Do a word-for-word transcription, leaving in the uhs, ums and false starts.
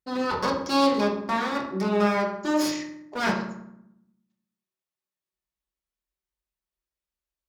ont ôté les pains de ma bouche. Quoi?